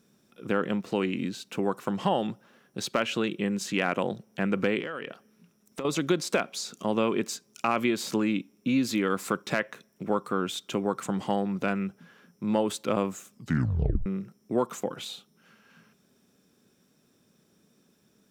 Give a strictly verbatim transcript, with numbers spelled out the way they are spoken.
their employees to work from home, especially in Seattle and the Bay Area. Those are good steps, although it's obviously easier for tech workers to work from home than most of the workforce.